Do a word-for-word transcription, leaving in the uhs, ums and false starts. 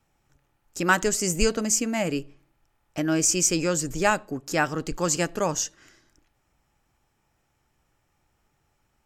Κοιμάται ως τις δύο το μεσημέρι, ενώ εσύ είσαι γιος διάκου και αγροτικός γιατρός.